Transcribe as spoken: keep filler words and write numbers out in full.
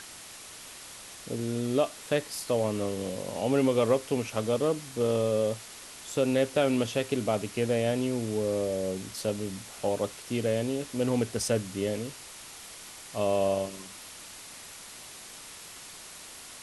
لا فاكس طبعا، أنا عمري ما جربته ومش هجرب. آه، خصوصا ان هي بتعمل مشاكل بعد كده يعني، وبتسبب حوارات كتيرة يعني، منهم التسدي يعني. آه